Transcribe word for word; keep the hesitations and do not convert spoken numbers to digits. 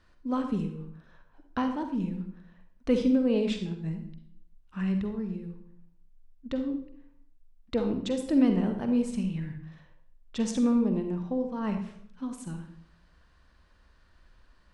Love you. I love you. The humiliation of it. I adore you. Don't, don't, just a minute, let me stay here. Just a moment in a whole life, Elsa.